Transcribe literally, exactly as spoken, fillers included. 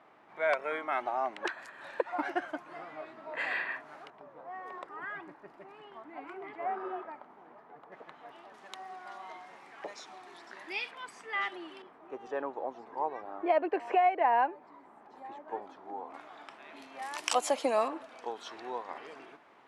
Bij reuma aan. Nee, het was salami. Kijk, we zijn over onze rollen aan. Ja, heb ik toch scheiden? Vies Poolse horen. Wat zeg je nou? Poolse horen.